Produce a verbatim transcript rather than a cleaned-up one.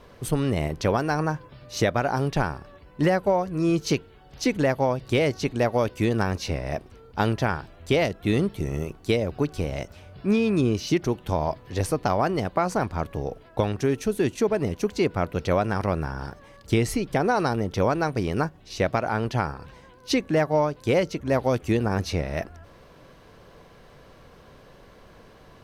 숨내 저완낭나 셰바르앙자 레고 니직 직레고 게 직레고 균낭체 앙자 게 듄듄 게 구케 니니 시죽토 레서다완네 바산파르도 공주 추수 추반네 죽지파르도 저완낭로나 게시 갸나나네 저완낭베이나 셰바르앙자 직레고 게 직레고 균낭체